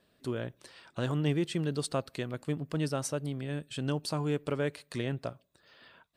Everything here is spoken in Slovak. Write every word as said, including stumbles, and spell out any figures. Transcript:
je. Ale jeho největším nedostatkem, takovým úplně zásadním je, že neobsahuje prvek klienta.